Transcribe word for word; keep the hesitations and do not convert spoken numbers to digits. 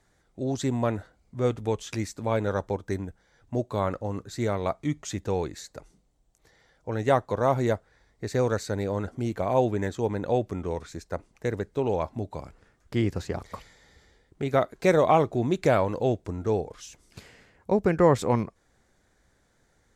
Uusimman World Watch List Vaino-raportin mukaan on sijalla yksitoista. Olen Jaakko Rahja ja seurassani on Miika Auvinen Suomen Open Doorsista. Tervetuloa mukaan. Kiitos Jaakko. Miika, kerro alkuun, mikä on Open Doors? Open Doors on